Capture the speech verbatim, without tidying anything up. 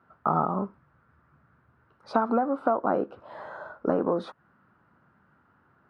Uh, so I've never felt like labels